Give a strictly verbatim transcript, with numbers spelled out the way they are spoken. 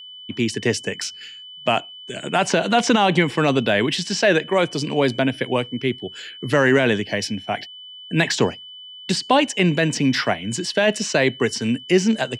P statistics. But uh, that's a that's an argument for another day, which is to say that growth doesn't always benefit working people. Very rarely the case, in fact. Next story. Despite inventing trains, it's fair to say Britain isn't at the